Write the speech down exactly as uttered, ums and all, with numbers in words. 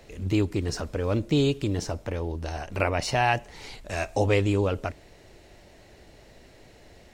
diu quin és el preu antic, quin és el preu de rebaixat, eh, o bé diu el